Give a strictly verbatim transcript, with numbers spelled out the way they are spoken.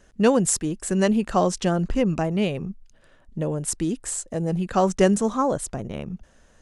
No one speaks, and then he calls John Pym by name. No one speaks, and then he calls Denzil Hollis by name.